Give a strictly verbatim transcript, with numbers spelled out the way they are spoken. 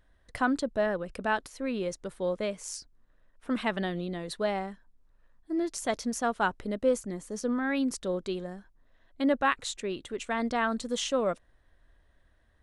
come to Berwick about three years before this, from heaven only knows where, and had set himself up in a business as a marine store dealer, in a back street which ran down to the shore of